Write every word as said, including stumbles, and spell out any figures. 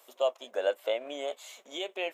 दोस्तों आपकी गलतफहमी है। ये